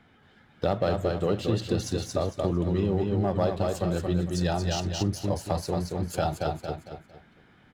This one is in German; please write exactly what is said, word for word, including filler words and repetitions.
Dabei wird deutlich, dass sich Bartolomeo immer weiter von der venezianischen Kunstauffassung entfernt hatte.